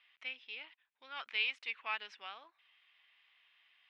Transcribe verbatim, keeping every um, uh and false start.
They're here. Will not these do quite as well?